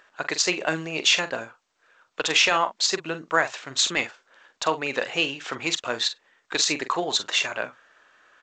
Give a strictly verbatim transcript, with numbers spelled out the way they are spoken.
I could see only its shadow, but a sharp, sibilant breath from Smith told me that he, from his post, could see the cause of the shadow.